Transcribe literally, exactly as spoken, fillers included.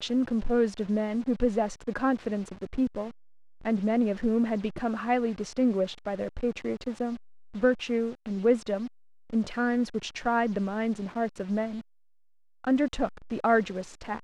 faction composed of men who possessed the confidence of the people, and many of whom had become highly distinguished by their patriotism, virtue, and wisdom, in times which tried the minds and hearts of men, undertook the arduous task